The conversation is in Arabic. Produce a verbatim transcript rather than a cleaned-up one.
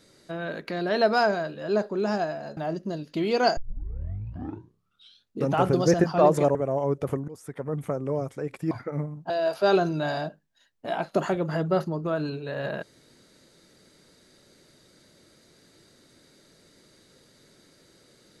آه، كان العيلة بقى العيلة كلها من عيلتنا الكبيرة ده انت في يتعدوا البيت مثلا انت حوالي اصغر كام. منهم او انت في النص كمان، فاللي هو هتلاقيه كتير. آه، فعلا. آه، أكتر حاجة بحبها في موضوع ال-